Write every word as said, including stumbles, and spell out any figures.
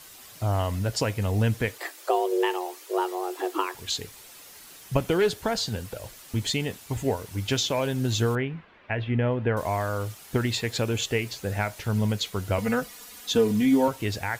Um, that's like an Olympic gold medal level of hypocrisy. But there is precedent, though. We've seen it before. We just saw it in Missouri. As you know, there are thirty-six other states that have term limits for governor. So New York is actually